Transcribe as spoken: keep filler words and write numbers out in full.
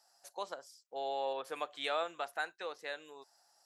cosas, o se maquillaban bastante o hacían